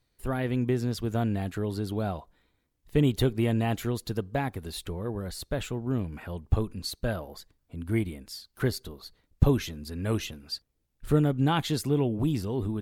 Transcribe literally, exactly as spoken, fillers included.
thriving business with unnaturals as well. Finney took the unnaturals to the back of the store where a special room held potent spells, ingredients, crystals, potions, and notions. For an obnoxious little weasel who